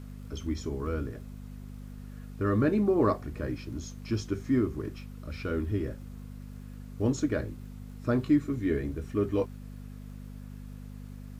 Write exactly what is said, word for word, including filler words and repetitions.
as we saw earlier. There are many more applications, just a few of which are shown here. Once again, thank you for viewing the Floodlock